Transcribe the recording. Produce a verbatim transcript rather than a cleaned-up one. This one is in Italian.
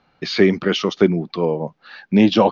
è sempre sostenuto nei giochi